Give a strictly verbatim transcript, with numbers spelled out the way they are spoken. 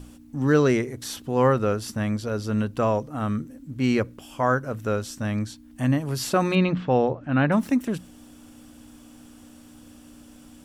really explore those things as an adult, um, be a part of those things. And it was so meaningful. And I don't think there's